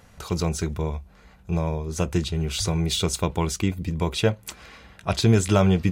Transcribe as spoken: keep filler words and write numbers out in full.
nadchodzących, bo no, za tydzień już są Mistrzostwa Polski w beatboxie. A czym jest dla mnie beatbox?